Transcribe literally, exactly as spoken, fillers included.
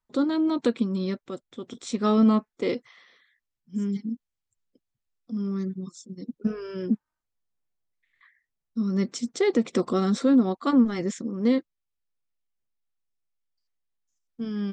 大人んなった時にやっぱちょっと違うなって、うん、思いますね。うん。そうね、ちっちゃい時とか、そういうのわかんないですもんね。う